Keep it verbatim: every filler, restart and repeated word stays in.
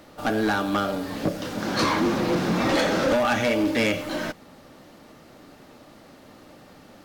Panlamang o ahente